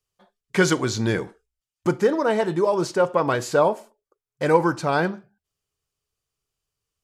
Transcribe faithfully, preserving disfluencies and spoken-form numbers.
because it was new. But then when I had to do all this stuff by myself, and over time,